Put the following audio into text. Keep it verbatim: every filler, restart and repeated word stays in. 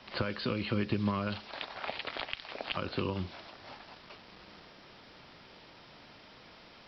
Ich zeige es euch heute mal. Also